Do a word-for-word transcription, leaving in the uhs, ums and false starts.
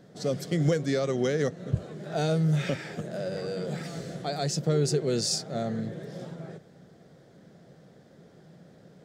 Something went the other way? Or? Um, uh, I, I suppose it was... Um,